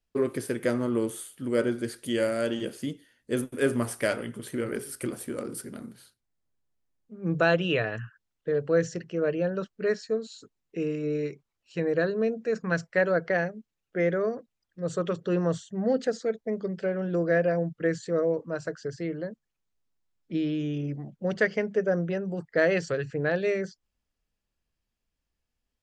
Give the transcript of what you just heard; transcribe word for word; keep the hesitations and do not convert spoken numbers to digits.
lo que es cercano a los lugares de esquiar y así, es, es más caro, inclusive a veces que las ciudades grandes. Varía, te puedo decir que varían los precios. eh, generalmente es más caro acá, pero nosotros tuvimos mucha suerte en encontrar un lugar a un precio más accesible y mucha gente también busca eso. Al final es